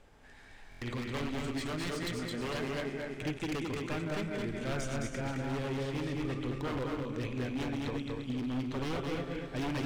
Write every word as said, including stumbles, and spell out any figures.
El control de funciones es una crítica y constante detrás de cada medida. Hay un protocolo de aislamiento y monitoreo. Hay una